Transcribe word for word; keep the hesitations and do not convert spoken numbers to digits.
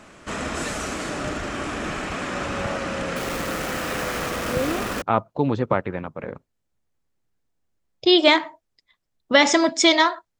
आपको मुझे पार्टी देना पड़ेगा। ठीक है। वैसे मुझसे ना